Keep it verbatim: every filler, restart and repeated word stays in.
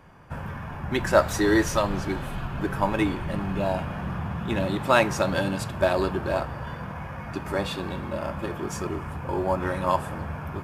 mix up serious songs with the comedy, and uh, you know, you're playing some earnest ballad about depression, and uh, people are sort of all wandering off and